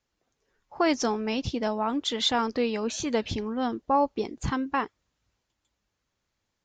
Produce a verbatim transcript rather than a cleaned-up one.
汇总媒体的网址上对游戏的评论褒贬参半。